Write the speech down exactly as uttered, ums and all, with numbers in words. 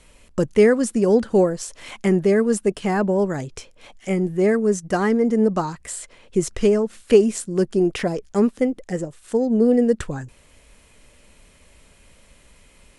But there was the old horse, and there was the cab all right, and there was Diamond in the box, his pale face looking triumphant as a full moon in the twilight.